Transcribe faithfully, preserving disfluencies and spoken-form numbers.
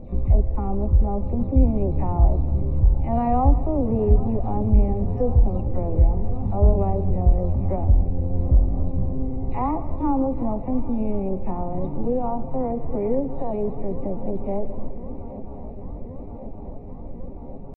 at Thomas Nelson Community College, and I also lead the Unmanned Systems Program, otherwise known as DRUS. At Thomas Nelson Community College, we offer a career study certificate